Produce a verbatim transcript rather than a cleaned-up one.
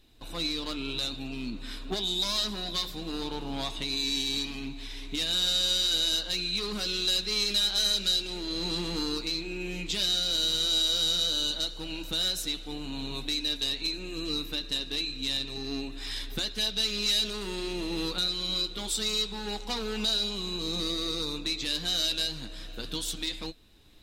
خيرا لهم والله غفور رحيم. يا أيها الذين آمنوا إن جاءكم فاسق بنبأ فتبينوا فتبينوا أن تصيبوا قوما بجهالة فتصبحوا